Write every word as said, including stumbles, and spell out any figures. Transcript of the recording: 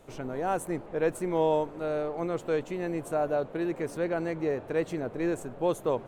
jasni. Recimo ono što je činjenica da otprilike svega negdje trećina, trideset posto